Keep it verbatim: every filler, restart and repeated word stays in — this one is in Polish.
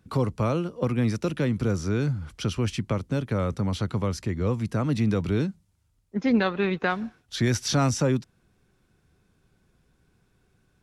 Korpal, organizatorka imprezy, w przeszłości partnerka Tomasza Kowalskiego. Witamy, dzień dobry. Dzień dobry, witam. Czy jest szansa jutro?